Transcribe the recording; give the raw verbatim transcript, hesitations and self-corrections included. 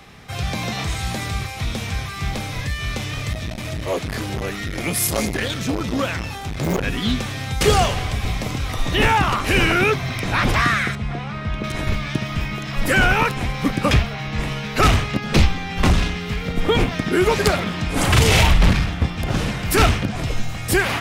悪は許さん。 Stand your ground. Ready? Go! Yeah! Attack! Yeah! 動くな！